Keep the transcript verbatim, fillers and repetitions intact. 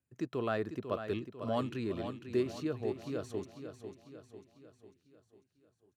ആയിരത്തി തൊള്ളായിരത്തി പത്തിൽ മോൺട്രിയലിൽ ദേശീയ ഹോക്കി അസോസിയേഷൻ